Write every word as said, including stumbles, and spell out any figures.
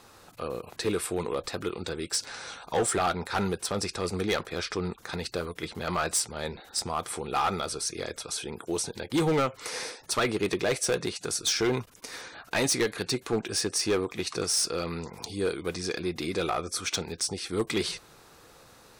äh, Telefon oder Tablet unterwegs aufladen kann. Mit zwanzigtausend Milliampere-Stunden kann ich da wirklich mehrmals mein Smartphone laden, also ist eher etwas für den großen Energiehunger. Zwei Geräte gleichzeitig, das ist schön. Einziger Kritikpunkt ist jetzt hier wirklich, dass ähm, hier über diese L E D der Ladezustand jetzt nicht wirklich